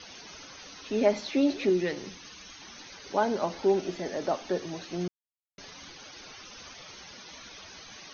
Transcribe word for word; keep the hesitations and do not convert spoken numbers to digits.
She has three children, one of whom is an adopted Muslim.